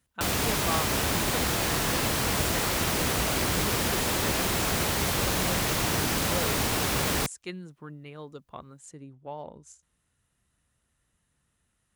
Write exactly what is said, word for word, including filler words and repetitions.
I'll skip off. Skins were nailed upon the city walls.